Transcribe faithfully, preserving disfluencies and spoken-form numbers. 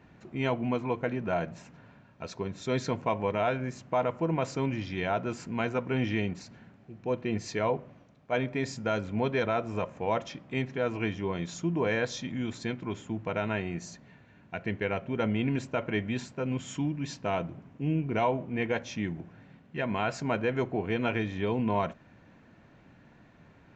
em algumas localidades. As condições são favoráveis para a formação de geadas mais abrangentes, com potencial para intensidades moderadas a forte entre as regiões sudoeste e o centro-sul paranaense. A temperatura mínima está prevista no sul do estado, um grau negativo, e a máxima deve ocorrer na região norte.